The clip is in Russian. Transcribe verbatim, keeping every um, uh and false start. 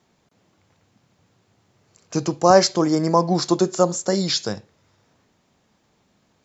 ты тупая что ли я не могу что ты там стоишь то